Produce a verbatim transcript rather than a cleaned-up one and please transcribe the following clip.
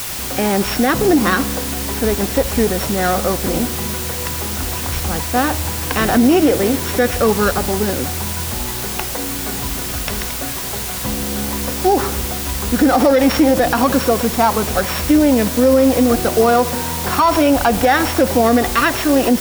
and snap them in half so they can fit through this narrow opening, just like that, and immediately stretch over a balloon. Whew. You can already see that the Alka-Seltzer tablets are stewing and brewing in with the oil, causing a gas to form and actually